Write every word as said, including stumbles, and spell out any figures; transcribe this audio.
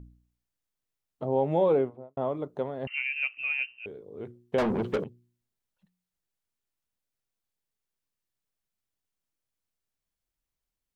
هو مقرف، انا هقول لك كمان. كمل كمل.